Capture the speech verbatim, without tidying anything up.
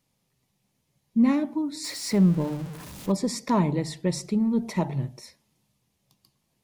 Nabu's symbol was a stylus resting on the tablet.